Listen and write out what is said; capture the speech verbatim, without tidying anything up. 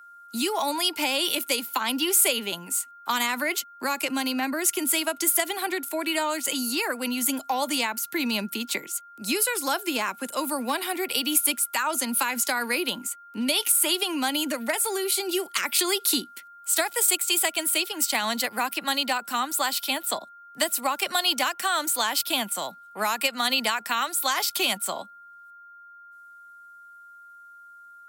You only pay if they find you savings. On average, Rocket Money members can save up to seven hundred forty dollars a year when using all the app's premium features. Users love the app with over one hundred eighty-six thousand five-star ratings. Make saving money the resolution you actually keep. Start the sixty-second savings challenge at rocketmoney.com slash cancel. That's rocketmoney.com slash cancel. rocketmoney.com slash cancel.